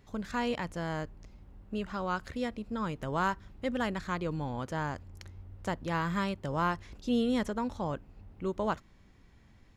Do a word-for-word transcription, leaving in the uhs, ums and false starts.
คนไข้อาจจะมีภาวะเครียดนิดหน่อยแต่ว่าไม่เป็นไรนะคะเดี๋ยวหมอจะจัดยาให้แต่ว่าทีนี้เนี่ยจะต้องขอรู้ประวัติ